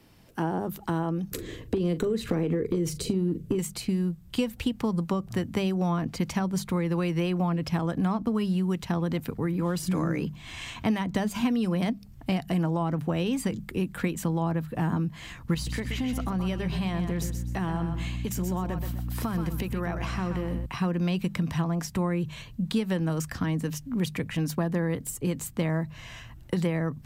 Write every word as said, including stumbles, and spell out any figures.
of um, being a ghostwriter is to is to give people the book that they want, to tell the story the way they want to tell it, not the way you would tell it if it were your story. Mm-hmm. And that does hem you in in a lot of ways. It, it creates a lot of um, restrictions. On the other hand, there's um, it's a lot of fun to figure out how to how to make a compelling story given those kinds of restrictions, whether it's it's their their